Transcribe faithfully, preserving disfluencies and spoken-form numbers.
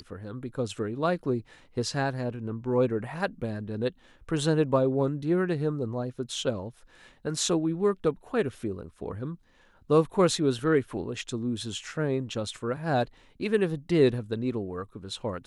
for him because very likely his hat had an embroidered hatband in it, presented by one dearer to him than life itself, and so we worked up quite a feeling for him, though of course he was very foolish to lose his train just for a hat, even if it did have the needlework of his heart